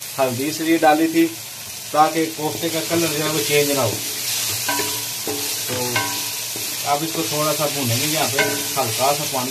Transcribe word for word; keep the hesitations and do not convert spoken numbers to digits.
हल्दी इसलिए डाली थी ताकि कोफ्ते का कलर जो है वो चेंज ना हो। तो अब इसको थोड़ा सा भूनेंगे, यहाँ पे हल्का सा पानी